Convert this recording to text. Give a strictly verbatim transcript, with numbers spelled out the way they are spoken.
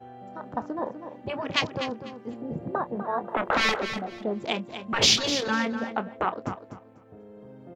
It's not possible. They would have to be smart enough and power the connections and machine learn about